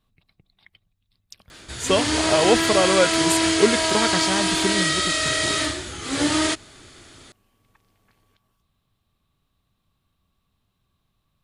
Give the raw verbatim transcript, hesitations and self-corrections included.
صح، اوفر على وقتي بس قول لي اقتراحك عشان عندي فيلم هبوط التليفون.